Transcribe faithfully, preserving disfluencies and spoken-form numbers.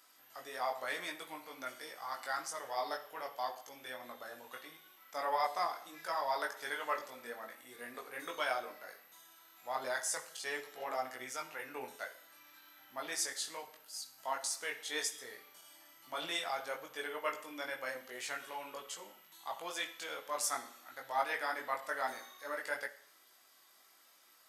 అది ఆ భయం ఎందుకు ఉంటుందంటే ఆ క్యాన్సర్ వాళ్ళకు కూడా పాకుతుందేమన్న భయం ఒకటి, తర్వాత ఇంకా వాళ్ళకి తిరగబడుతుందేమని ఈ రెండు రెండు భయాలు ఉంటాయి. వాళ్ళు యాక్సెప్ట్ చేయకపోవడానికి రీజన్ రెండు ఉంటాయి. మళ్ళీ సెక్స్లో పార్టిసిపేట్ చేస్తే మళ్ళీ ఆ జబ్బు తిరగబడుతుందనే భయం పేషెంట్లో ఉండొచ్చు. అపోజిట్ పర్సన్ అంటే భార్య కానీ భర్త కానీ ఎవరికైతే